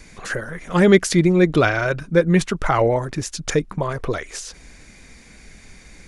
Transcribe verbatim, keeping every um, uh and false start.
Fairy, I am exceedingly glad that Mister Powart is to take my place.